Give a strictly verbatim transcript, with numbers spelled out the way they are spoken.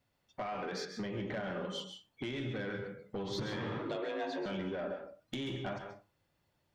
padres mexicanos, Gilbert posee doble nacionalidad y